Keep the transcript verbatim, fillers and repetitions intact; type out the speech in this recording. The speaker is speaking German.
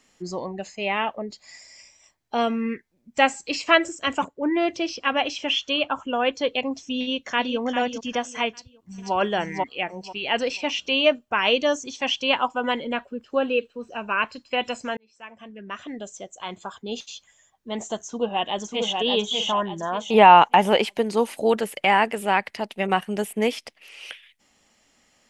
so ungefähr. Und ähm, das, ich fand es einfach unnötig, aber ich verstehe auch Leute irgendwie, gerade junge Leute, die das halt wollen irgendwie. Also ich verstehe beides. Ich verstehe auch, wenn man in einer Kultur lebt, wo es erwartet wird, dass man nicht sagen kann, wir machen das jetzt einfach nicht, wenn es dazugehört. Also verstehe ich schon, ne? Ja, also ich bin so froh, dass er gesagt hat, wir machen das nicht.